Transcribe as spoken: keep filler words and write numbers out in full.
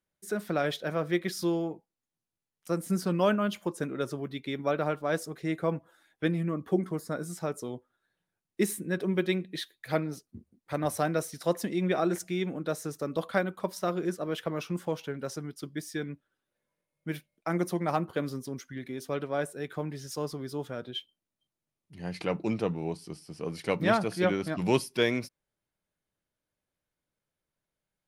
Ist dann vielleicht einfach wirklich so dann sind's nur neunundneunzig Prozent oder so, wo die geben, weil du halt weißt: „Okay, komm, wenn du hier nur 'n Punkt holst, dann ist es halt so.“ Ist nicht unbedingt ich kann es kann auch sein, dass die trotzdem irgendwie alles geben und dass es dann doch keine Kopfsache ist, aber ich kann mir schon vorstellen, dass du mit so 'n bisschen mit angezogener Handbremse in so 'n Spiel gehst, weil du weißt: „Ey, komm, die Saison ist sowieso fertig.“ Ja, ich glaube, unterbewusst ist das. Also, ich glaube nicht, Ja, dass du dir ja, das ja. bewusst denkst